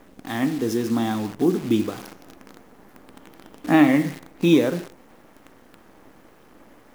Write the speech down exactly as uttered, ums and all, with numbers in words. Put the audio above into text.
and this is my output B bar. And here